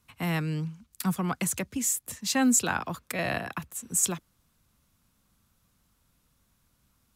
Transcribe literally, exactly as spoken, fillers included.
eh, en form av eskapistkänsla och eh, att slappa